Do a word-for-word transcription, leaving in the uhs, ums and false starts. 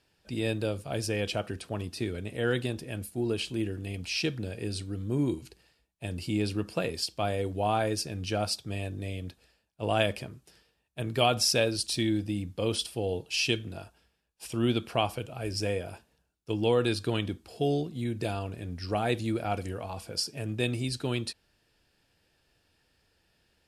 the end of Isaiah chapter twenty-two. An arrogant and foolish leader named Shibna is removed, and he is replaced by a wise and just man named Eliakim. And God says to the boastful Shibna, through the prophet Isaiah, the Lord is going to pull you down and drive you out of your office, and then he's going to